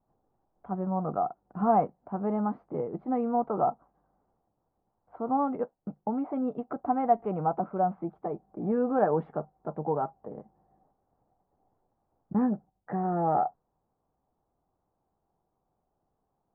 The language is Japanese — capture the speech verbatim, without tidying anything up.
食べ物が、はい、食べれまして、うちの妹が、そのお店に行くためだけにまたフランス行きたいっていうぐらい美味しかったとこがあって、なんか、